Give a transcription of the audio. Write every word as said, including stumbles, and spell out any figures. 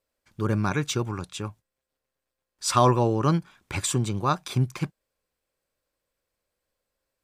노랫말을 지어 불렀죠. 사월과 오월은 백순진과 김태